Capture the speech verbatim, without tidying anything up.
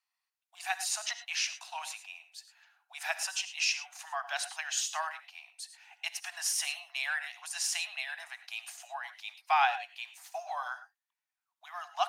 We've had such an issue closing games. We've had such an issue from our best players starting games. It's been the same narrative. It was the same narrative in game four and game five. In game four, we were lucky.